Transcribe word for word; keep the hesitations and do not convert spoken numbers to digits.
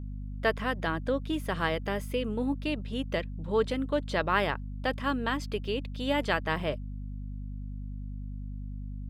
तथा दांतों की सहायता से मुंह के भीतर भोजन को चबाया तथा मैस्टिकेट किया जाता है।